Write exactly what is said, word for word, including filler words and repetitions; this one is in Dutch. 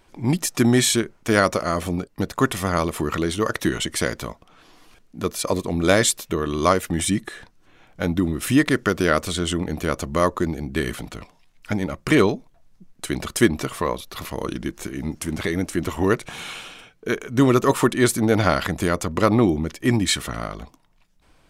Niet te missen theateravonden met korte verhalen voorgelezen door acteurs, ik zei het al. Dat is altijd omlijst door live muziek en doen we vier keer per theaterseizoen in Theater Bouwkunde in Deventer. En in april twintig twintig, voor als het geval je dit in twintig eenentwintig hoort, doen we dat ook voor het eerst in Den Haag in Theater Branoel met Indische verhalen.